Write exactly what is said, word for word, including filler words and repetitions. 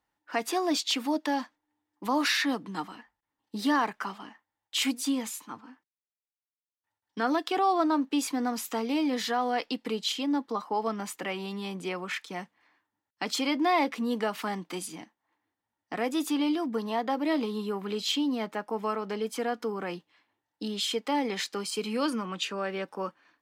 Хотелось чего-то волшебного, яркого, чудесного. На лакированном письменном столе лежала и причина плохого настроения девушки. Очередная книга фэнтези. Родители Любы не одобряли ее увлечение такого рода литературой и считали, что серьезному человеку